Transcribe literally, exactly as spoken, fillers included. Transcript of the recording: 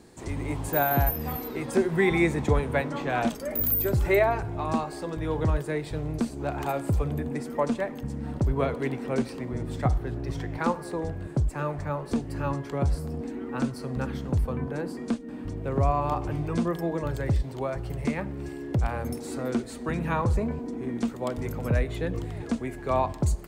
It's, uh, it really is a joint venture. Just here are some of the organisations that have funded this project. We work really closely with Stratford District Council, Town Council, Town Trust and some national funders. There are a number of organisations working here. Um, so Spring Housing, who provide the accommodation. We've got